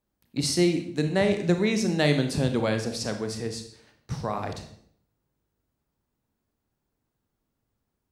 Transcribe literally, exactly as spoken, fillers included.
You see, the, Na- the reason Naaman turned away, as I've said, was his pride.